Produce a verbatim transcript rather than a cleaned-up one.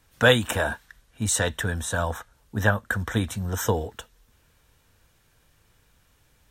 Baker, he said to himself, without completing the thought.